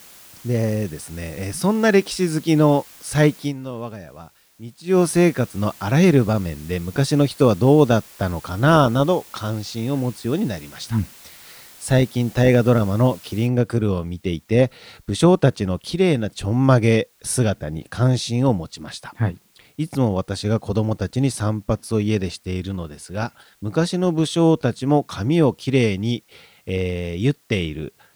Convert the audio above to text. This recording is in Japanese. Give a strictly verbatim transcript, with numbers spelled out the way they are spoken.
でですね、えー、そんな歴史好きの最近の我が家は、日常生活のあらゆる場面で昔の人はどうだったのかななど関心を持つようになりました。うん、最近大河ドラマの麒麟が来るを見ていて、武将たちの綺麗なちょんまげ姿に関心を持ちました。はい、いつも私が子供たちに散髪を家でしているのですが、昔の武将たちも髪をきれいに、えー、結っている